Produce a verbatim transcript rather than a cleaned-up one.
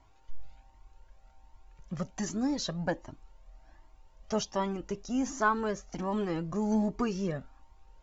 Вот ты знаешь об этом? То, что они такие самые стремные, глупые.